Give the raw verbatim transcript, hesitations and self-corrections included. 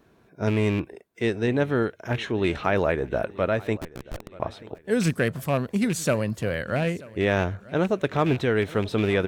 I mean, it, they never actually highlighted that, but I think it's possible. It was a great performance. He was so into it, right? Yeah, and I thought the commentary from some of the other